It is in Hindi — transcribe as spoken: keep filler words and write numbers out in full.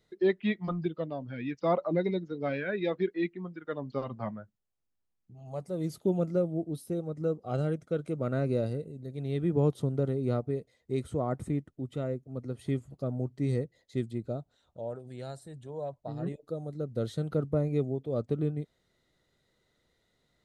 एक ही मंदिर का नाम है, ये चार अलग अलग जगह है या फिर एक ही मंदिर का नाम चार धाम है? मतलब इसको मतलब वो उससे मतलब आधारित करके बनाया गया है, लेकिन ये भी बहुत सुंदर है। यहाँ पे एक सौ आठ फीट ऊंचा एक मतलब शिव का मूर्ति है, शिव जी का। और यहाँ से जो आप हम्म। पहाड़ियों का मतलब दर्शन कर पाएंगे वो तो अतुलनीय।